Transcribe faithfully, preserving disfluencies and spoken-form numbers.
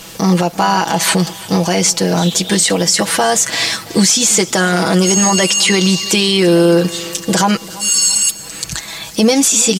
on va pas à fond, on reste un petit peu sur la surface. Ou si c'est un, un événement d'actualité euh, drame. Et même si c'est